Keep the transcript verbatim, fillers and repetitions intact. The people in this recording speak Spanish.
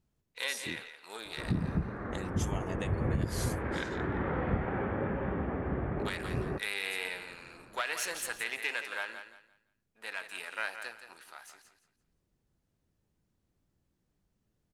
Sí, Ella, muy bien. el chuan de Corea. Bueno, eh, ¿cuál es el satélite natural de la Tierra? Este es muy fácil.